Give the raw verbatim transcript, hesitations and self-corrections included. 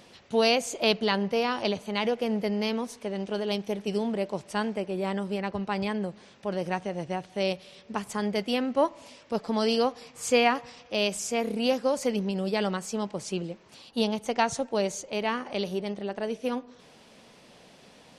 pues eh, plantea el escenario que entendemos que dentro de la incertidumbre constante que ya nos viene acompañando, por desgracia, desde hace bastante tiempo, pues como digo, sea eh, ese riesgo se disminuya lo máximo posible. Y en este caso, pues era elegir entre la tradición